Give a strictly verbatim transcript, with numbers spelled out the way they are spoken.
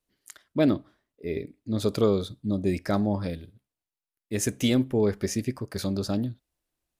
Bueno, eh, nosotros nos dedicamos el, ese tiempo específico, que son dos años,